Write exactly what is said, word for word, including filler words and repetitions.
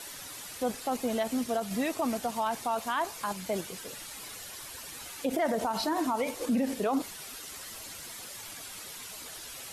Så sannsynligheten for at du kommer til å ha et fag her er veldig stor. I tredje etasje har vi grupperom.